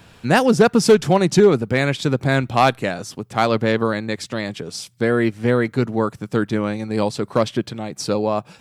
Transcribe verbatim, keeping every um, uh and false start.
And that was episode twenty-two of the Banished to the Pen podcast with Tyler Baber and Nick Stranges. Very, very good work that they're doing, and they also crushed it tonight. So uh,